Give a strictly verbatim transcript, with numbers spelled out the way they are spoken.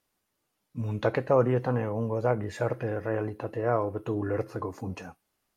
Muntaketa horietan egongo da gizarte errealitatea hobeto ulertzeko funtsa.